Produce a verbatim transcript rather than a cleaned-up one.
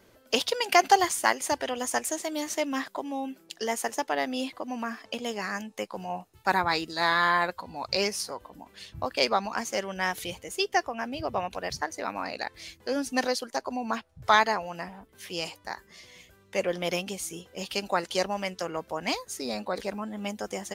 Es que me encanta la salsa, pero la salsa se me hace más como, la salsa para mí es como más elegante, como para bailar, como eso, como, ok, vamos a hacer una fiestecita con amigos, vamos a poner salsa y vamos a bailar. Entonces me resulta como más para una fiesta. Pero el merengue sí, es que en cualquier momento lo pones y en cualquier momento te hace